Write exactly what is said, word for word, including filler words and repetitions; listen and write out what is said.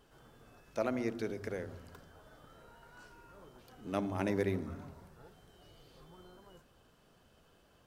தலைமையேற்றிருக்கிற நம் அனைவரையும்